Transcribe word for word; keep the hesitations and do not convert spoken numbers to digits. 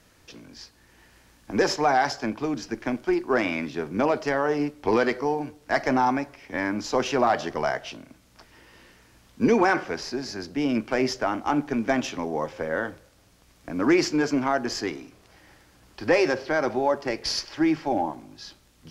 And this last includes the complete range of military, political, economic, and sociological action. New emphasis is being placed on unconventional warfare, and the reason isn't hard to see. Today, the threat of war takes three forms: